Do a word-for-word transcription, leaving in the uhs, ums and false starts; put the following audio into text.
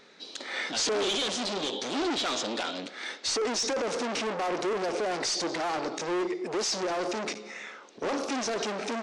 所以一件事情我不用向神感恩。So instead of thinking about giving a thanks to God, this year I'll think, what things I can think